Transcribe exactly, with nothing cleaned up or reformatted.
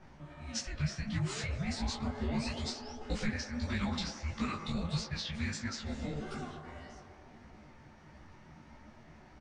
Os templos seguiam firmes seus propósitos, oferecendo o melhor de si para todos que estivessem à sua volta.